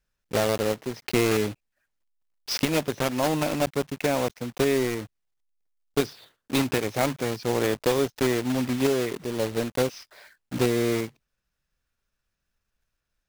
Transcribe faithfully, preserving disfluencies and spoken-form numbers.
La verdad es que sin a pesar, ¿no? Una, una plática bastante, pues, interesante sobre todo este mundillo de, de las ventas de